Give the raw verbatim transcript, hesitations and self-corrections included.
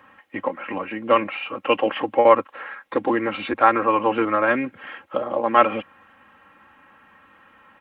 I com és lògic, doncs, tot el suport que puguin necessitar nosaltres els hi donarem. A la mare